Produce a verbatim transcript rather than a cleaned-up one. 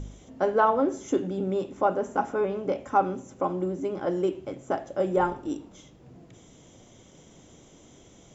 allowance should be made for the suffering that comes from losing a leg at such a young age